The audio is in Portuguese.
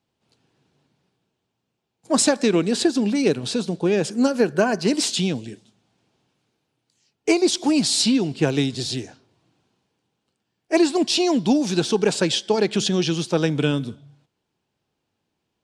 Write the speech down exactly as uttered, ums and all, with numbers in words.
Com uma certa ironia, vocês não leram, vocês não conhecem? Na verdade, eles tinham lido. Eles conheciam o que a lei dizia. Eles não tinham dúvida sobre essa história que o Senhor Jesus está lembrando.